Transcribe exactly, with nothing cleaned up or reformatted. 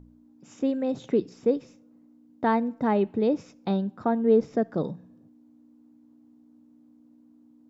Simei Street Six Tan Tye Place and Conway Circle